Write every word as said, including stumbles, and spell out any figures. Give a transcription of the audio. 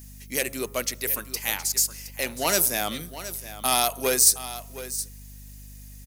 You had to do a bunch of different tasks. And one of them uh, was... Uh, was